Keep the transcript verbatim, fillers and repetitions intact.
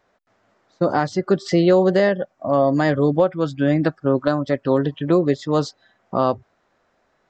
So as you could see over there, uh, my robot was doing the program which I told it to do, which was uh,